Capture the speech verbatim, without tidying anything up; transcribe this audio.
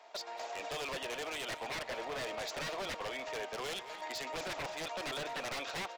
en todo el Valle del Ebro y en la comarca de Úbeda y Maestrazgo, en la provincia de Teruel, y se encuentra, por cierto, en alerta naranja